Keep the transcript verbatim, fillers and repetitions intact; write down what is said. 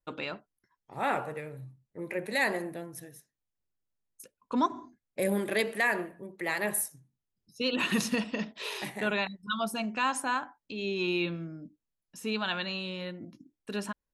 europeo. Ah, pero un re plan entonces. ¿Cómo? Es un re plan, un planazo. Sí, lo, lo organizamos en casa y mm, sí, van a venir tres